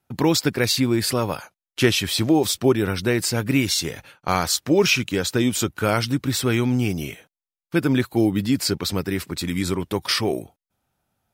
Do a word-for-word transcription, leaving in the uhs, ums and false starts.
просто красивые слова. Чаще всего в споре рождается агрессия, а спорщики остаются каждый при своем мнении. В этом легко убедиться, посмотрев по телевизору ток-шоу.